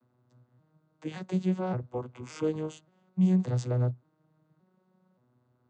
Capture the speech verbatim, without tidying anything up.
Déjate llevar por tus sueños mientras la naturaleza